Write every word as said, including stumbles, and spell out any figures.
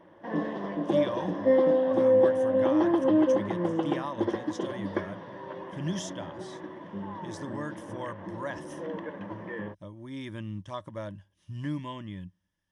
Theo, the word for God, from which we get theology, the study of God. Pneustos is the word for breath. Uh, we even talk about pneumonia,